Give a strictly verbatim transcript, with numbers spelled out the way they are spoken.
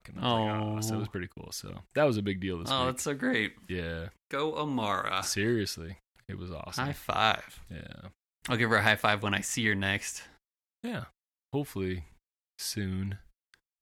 And I was oh. like, oh, so it was pretty cool. So that was a big deal this oh, week. Oh, that's so great. Yeah. Go Amara. Seriously. It was awesome. High five. Yeah. I'll give her a high five when I see her next. Yeah. Hopefully soon.